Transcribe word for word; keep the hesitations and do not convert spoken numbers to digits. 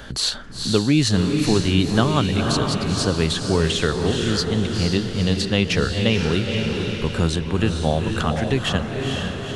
The reason for the non-existence of a square circle is indicated in its nature, namely, because it would involve a contradiction.